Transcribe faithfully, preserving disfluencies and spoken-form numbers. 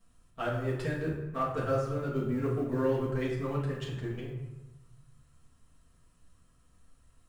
I'm the attendant, not the husband of a beautiful girl who pays no attention to me.